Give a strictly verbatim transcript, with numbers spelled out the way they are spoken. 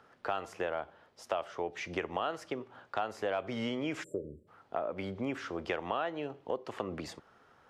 канцлера, ставшего общегерманским, канцлера, объединившего, объединившего Германию, Отто фон Бисмарк.